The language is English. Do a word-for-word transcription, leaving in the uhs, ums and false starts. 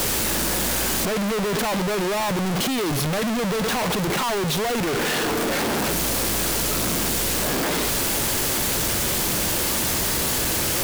Maybe you'll go talk to Brother Rob and the kids. Maybe you'll go talk to the college later.